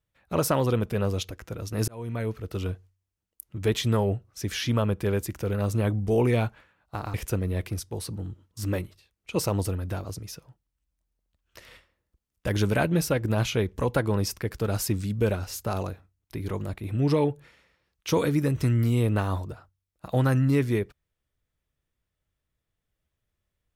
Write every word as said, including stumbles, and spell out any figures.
Ale samozrejme tie nás až tak teraz nezaujímajú, pretože väčšinou si všímame tie veci, ktoré nás nejak bolia a chceme nejakým spôsobom zmeniť. Čo samozrejme dáva zmysel. Takže vráťme sa k našej protagonistke, ktorá si vyberá stále tých rovnakých mužov, čo evidentne nie je náhoda. A ona nevie,